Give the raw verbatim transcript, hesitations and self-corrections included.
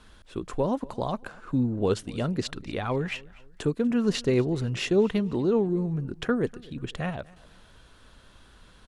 So twelve o'clock, who was the youngest of the hours, took him to the stables and showed him the little room in the turret that he was to have.